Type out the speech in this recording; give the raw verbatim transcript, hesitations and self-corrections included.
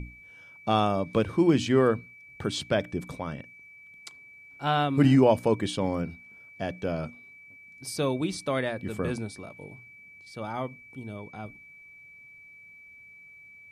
Uh, but who is your prospective client? Um, who do you all focus on at? Uh, so we start at the firm. business level. So our, you know, our,